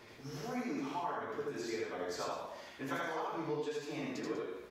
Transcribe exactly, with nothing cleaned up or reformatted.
Really hard to put this together by yourself. In fact, a lot of people just can't do it.